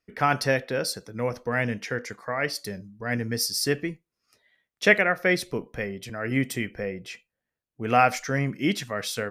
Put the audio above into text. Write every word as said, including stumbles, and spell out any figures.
Contact us at the North Brandon Church of Christ in Brandon, Mississippi. Check out our Facebook page and our YouTube page. We live stream each of our services